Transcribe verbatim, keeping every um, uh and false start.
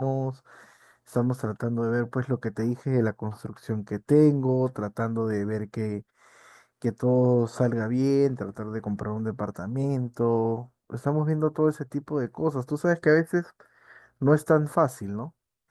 Estamos tratando de ver, pues, lo que te dije de la construcción que tengo, tratando de ver que, que todo salga bien, tratar de comprar un departamento. Estamos viendo todo ese tipo de cosas. Tú sabes que a veces no es tan fácil, ¿no?